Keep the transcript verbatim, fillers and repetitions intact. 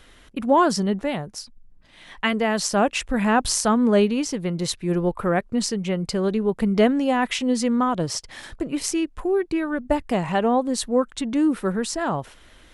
It was an advance. And as such, perhaps some ladies of indisputable correctness and gentility will condemn the action as immodest. But you see, poor dear Rebecca had all this work to do for herself.